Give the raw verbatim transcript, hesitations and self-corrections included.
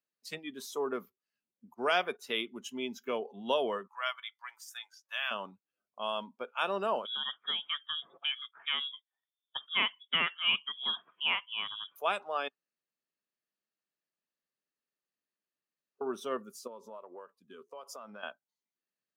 continue to sort of gravitate, which means go lower. Gravity brings things down. Um, but I don't know. Flatline reserve that still has a lot of work to do. Thoughts on that?